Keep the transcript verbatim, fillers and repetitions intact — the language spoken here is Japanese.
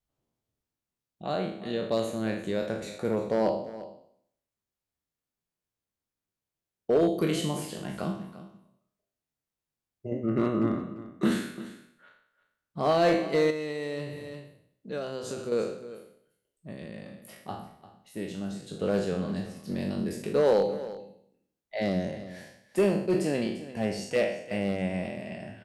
はい、ラジオパーソナリティ私黒とお送りしますじゃないか。はい、えー、では早速、えー、あ、失礼しました。ちょっとラジオのね説明なんですけど、えー、全宇宙に対して、え